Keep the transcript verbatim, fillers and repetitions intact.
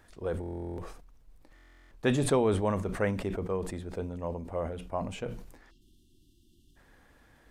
level. Digital is one of the prime capabilities within the Northern Powerhouse Partnership.